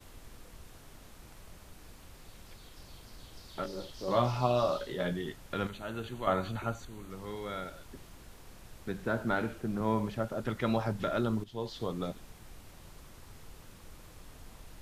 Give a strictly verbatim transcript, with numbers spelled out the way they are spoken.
انا الصراحه يعني انا مش عايز اشوفه علشان حاسه اللي هو من ساعه ما عرفت ان هو مش عارف قتل كام واحد بقلم رصاص ولا